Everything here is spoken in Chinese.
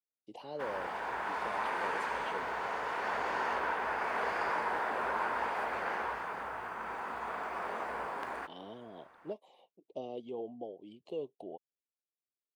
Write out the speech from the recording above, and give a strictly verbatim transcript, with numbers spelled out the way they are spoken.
其他的地方之类的材质。啊，那呃，有某一个国